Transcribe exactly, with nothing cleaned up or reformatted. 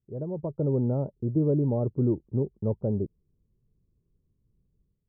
ఎడమ పక్కన ఉన్న ఇటీవలి మార్పులు ను నొక్కండి.